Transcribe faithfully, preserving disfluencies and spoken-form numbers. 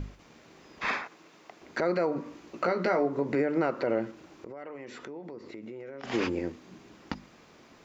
Когда у, когда у губернатора Воронежской области день рождения?